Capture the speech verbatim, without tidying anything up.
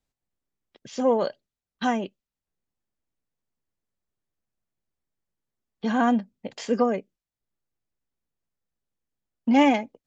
そう、はい。いやー、すごい。ねえ。